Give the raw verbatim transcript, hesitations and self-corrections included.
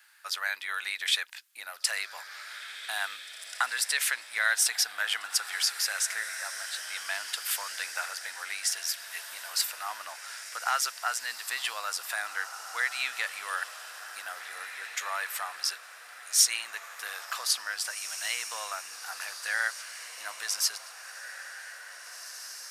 around your leadership, you know, table. Um, and there's different yardsticks and measurements of your success. Clearly, Gav mentioned the amount of funding that has been released is, it, you know, is phenomenal. But as a, as an individual, as a founder, where do you get your, you know, your your drive from? Is it seeing the, the customers that you enable and, and how their, you know, businesses